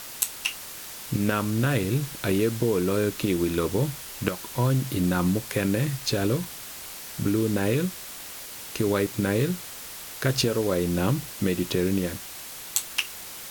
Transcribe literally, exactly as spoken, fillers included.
Nam Nile aye bor loyo ki wi lobo dok ony I nam mukene calo Blue Nile ki White Nile ka cito wa I nam Mediterranean.